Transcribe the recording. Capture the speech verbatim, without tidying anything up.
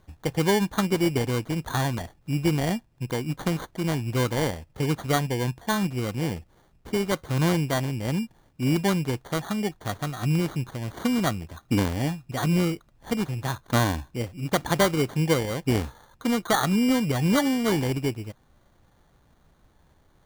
대법원 판결이 내려진 다음에 이듬해 그러니까 이천십구 년 일월에 대구지방법원 포항지원이 피해자 변호인단이 낸 일본제철 한국자산 압류 신청을 승인합니다. 네. 이제 압류해도 된다. 어. 예, 일단 받아들여진 거예요. 예. 그러면 그 압류 명령을 내리게 되죠.